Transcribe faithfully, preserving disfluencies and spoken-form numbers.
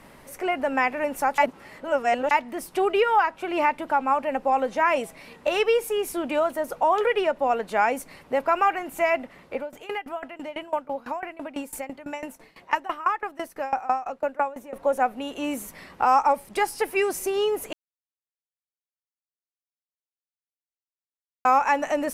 escalate the matter in such a way that the studio actually had to come out and apologize. A B C Studios has already apologized. They've come out and said it was inadvertent. They didn't want to hurt anybody's sentiments. At the heart of this uh, uh, controversy, of course, Avni, is uh, of just a few scenes. Uh, and, and this